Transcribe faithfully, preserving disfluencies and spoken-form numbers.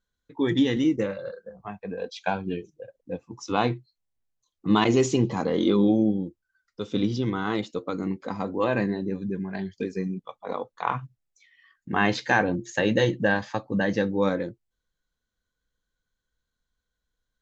categoria ali da, da marca da, dos carros da, da, da Volkswagen. Mas assim, cara, eu tô feliz demais, tô pagando o carro agora, né? Devo demorar uns dois anos para pagar o carro. Mas, cara, sair da, da faculdade agora